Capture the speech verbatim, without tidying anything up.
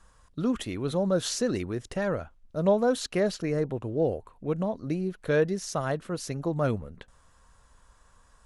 Lootie was almost silly with terror, and although scarcely able to walk, would not leave Curdie's side for a single moment.